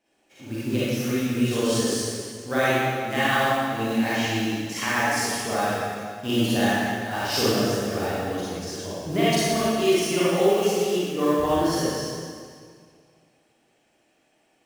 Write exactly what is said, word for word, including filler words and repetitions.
We can get free resources right now. We can actually tag subscribe into that uh, show notes that we provide in those links as well. Next point is, you know, always keep your promises.